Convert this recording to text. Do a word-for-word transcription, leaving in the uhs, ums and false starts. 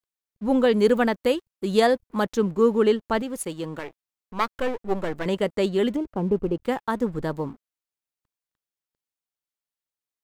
உங்கள் நிறுவனத்தை யெல்ப் மற்றும் கூகிளில் பதிவு செய்யுங்கள், மக்கள் உங்கள் வணிகத்தை எளிதில் கண்டுபிடிக்க அது உதவும்.